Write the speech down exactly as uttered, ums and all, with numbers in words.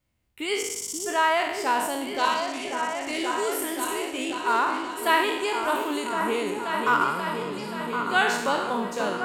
कृष्णदेवरायक शासनकाल में तेलुगु संस्कृति आ साहित्य प्रफुल्लित भेल आ उत्कर्ष पर पहुँचल।